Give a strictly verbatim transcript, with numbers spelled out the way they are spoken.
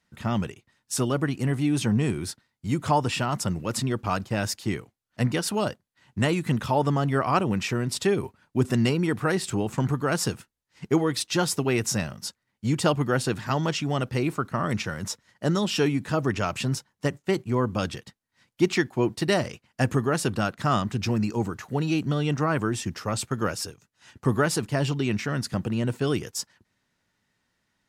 comedy, celebrity interviews, or news, you call the shots on what's in your podcast queue. And guess what? Now you can call them on your auto insurance too with the Name Your Price tool from Progressive. It works just the way it sounds. You tell Progressive how much you want to pay for car insurance, and they'll show you coverage options that fit your budget. Get your quote today at Progressive dot com to join the over twenty-eight million drivers who trust Progressive. Progressive Casualty Insurance Company and Affiliates.